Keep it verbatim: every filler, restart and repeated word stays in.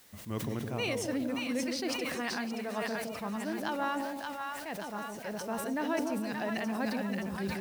Mirko mit K. Nee, das finde ich eine coole Geschichte. Keine Ahnung, wie wir darauf gekommen sind, aber ja, das war's, das war's in der heutigen, in einer heutigen Rubrik.